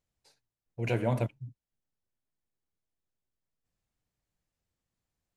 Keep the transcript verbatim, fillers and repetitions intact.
Ou de avião também.